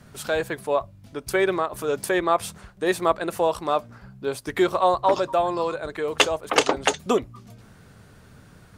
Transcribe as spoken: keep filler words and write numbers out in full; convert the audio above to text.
beschrijving voor de, tweede ma voor de twee maps, deze map en de vorige map. Dus die kun je al allebei downloaden en dan kun je ook zelf eens doen.